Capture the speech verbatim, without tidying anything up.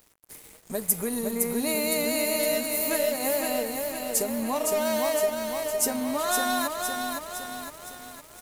ما تقول لي كم مرة كم مرة